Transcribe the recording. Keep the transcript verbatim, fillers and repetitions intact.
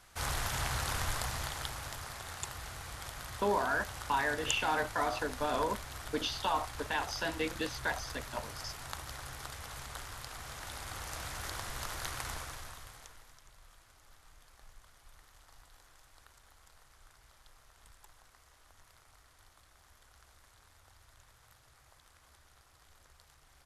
Thor fired a shot across her bow, which stopped without sending distress signals.